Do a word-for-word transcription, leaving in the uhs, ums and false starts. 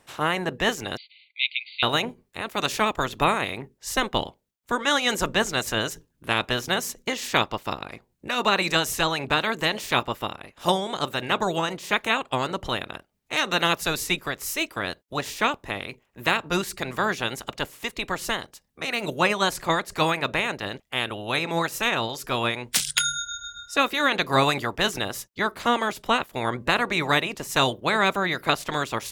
behind the business, making selling, and for the shoppers buying, simple. For millions of businesses, that business is Shopify. Nobody does selling better than Shopify, home of the number one checkout on the planet. And the not-so-secret secret, with Shop Pay, that boosts conversions up to fifty percent, meaning way less carts going abandoned and way more sales going... So if you're into growing your business, your commerce platform better be ready to sell wherever your customers are